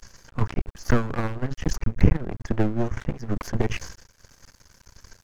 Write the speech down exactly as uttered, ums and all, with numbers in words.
Okay, so uh, let's just compare it to the real Facebook so that you